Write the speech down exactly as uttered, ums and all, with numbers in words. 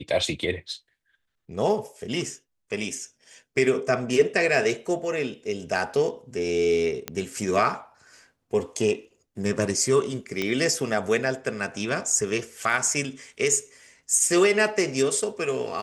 quitar si quieres. No, feliz, feliz. Pero también te agradezco por el, el dato de, del FIDOA, porque me pareció increíble, es una buena alternativa, se ve fácil, es, suena tedioso, pero